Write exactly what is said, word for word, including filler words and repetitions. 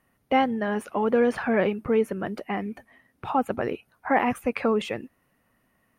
Danaus orders her imprisonment and, possibly, her execution.